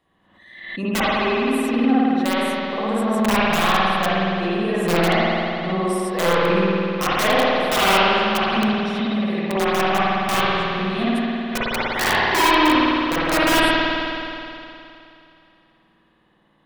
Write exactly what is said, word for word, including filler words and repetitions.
Então, ele ensina já todas as maldades da limpeza, né? Dos, é, até fala de uma pimentinha que ele colocava uma palha de pimenta.